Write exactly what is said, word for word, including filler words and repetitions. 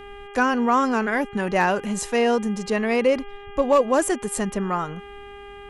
Gone wrong on Earth, no doubt, has failed and degenerated, but what was it that sent him wrong?